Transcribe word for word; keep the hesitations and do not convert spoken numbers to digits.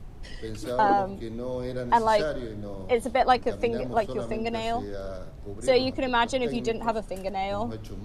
Um, and like it's a bit like a finger, like your fingernail. So you can imagine if you didn't have a fingernail,